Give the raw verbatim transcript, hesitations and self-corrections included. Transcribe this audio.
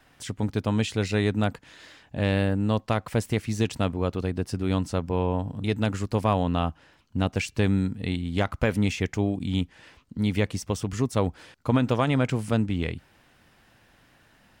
trzy punkty, to myślę, że jednak no ta kwestia fizyczna była tutaj decydująca, bo jednak rzutowało na, na też tym, jak pewnie się czuł i, i w jaki sposób rzucał. Komentowanie meczów w N B A.